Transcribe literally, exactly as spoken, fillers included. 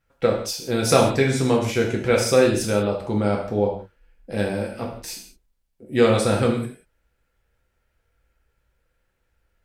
att, eh, samtidigt som man försöker pressa Israel att gå med på eh, att göra så här hum-